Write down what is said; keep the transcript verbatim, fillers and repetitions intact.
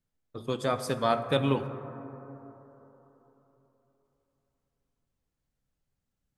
तो सोचा आपसे बात कर लूं।